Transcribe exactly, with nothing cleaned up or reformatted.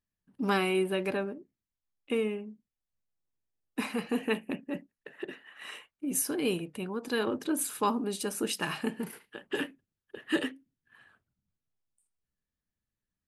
Mas a grava é. Isso aí, tem outra outras formas de assustar.